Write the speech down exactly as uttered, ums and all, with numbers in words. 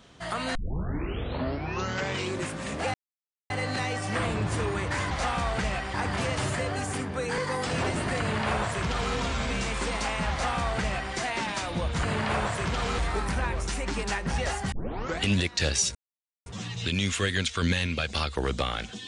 I'm got a nice ring to it. All that. I guess every superhero need his theme music. No one man should have all that power. Music. No, the clock's ticking. I just Invictus, the new fragrance for men by Paco Rabanne.